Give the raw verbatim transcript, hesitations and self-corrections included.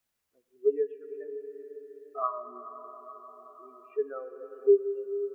like the video description. Um, you should know what to do.